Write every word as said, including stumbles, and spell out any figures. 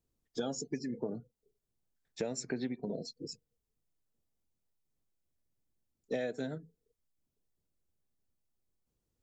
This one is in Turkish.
Can sıkıcı bir konu. Can sıkıcı bir konu açıkçası. Evet. Hı.